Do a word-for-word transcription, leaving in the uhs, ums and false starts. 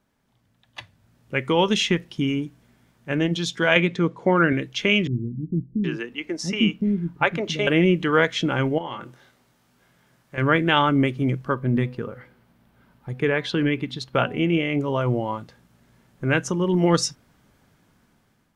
Let go of the shift key and then just drag it to a corner and it changes it. You can see it. You can see I can change it any direction I want. And right now I'm making it perpendicular. I could actually make it just about any angle I want. And that's a little more